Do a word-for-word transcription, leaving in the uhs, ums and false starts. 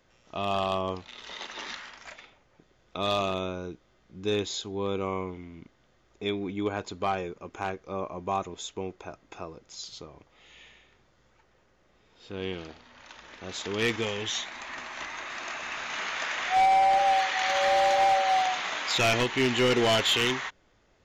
uh, uh, this would um, it you would have to buy a pack uh, a bottle of smoke pe pellets. So, so yeah, that's the way it goes. So I hope you enjoyed watching.